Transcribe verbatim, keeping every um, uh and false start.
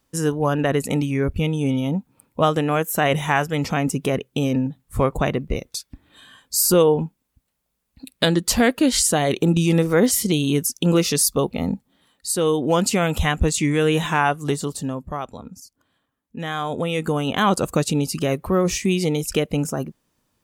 is the one that is in the European Union, while the north side has been trying to get in for quite a bit. So on the Turkish side, in the university, it's English is spoken. So once you're on campus, you really have little to no problems. Now, when you're going out, of course, you need to get groceries, you need to get things like